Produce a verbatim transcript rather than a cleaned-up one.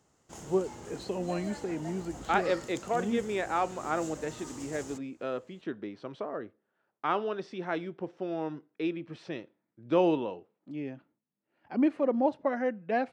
But so when you say music, shit, I, if, if Cardi give me an album, I don't want that shit to be heavily uh, featured based. I'm sorry. I want to see how you perform eighty percent Dolo. Yeah, I mean for the most part, her that